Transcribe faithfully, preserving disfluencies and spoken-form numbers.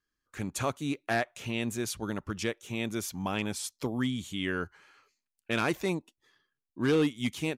Kentucky at Kansas. We're going to project Kansas minus three here. And I think really you can't